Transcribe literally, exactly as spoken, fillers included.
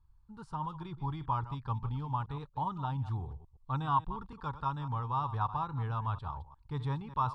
સામગ્રી પૂરી પાડતી કંપનીઓ માટે ઓનલાઈન જુઓ અને આપૂર્તિકર્તાને મળવા વ્યાપાર મેળામાં જાઓ કે જેની પાસે